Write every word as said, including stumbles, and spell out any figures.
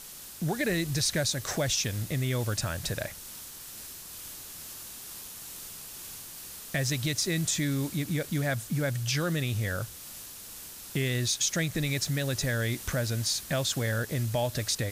we're going to discuss a question in the overtime today. As it gets into, you, you, you have you have Germany here is strengthening its military presence elsewhere in Baltic states.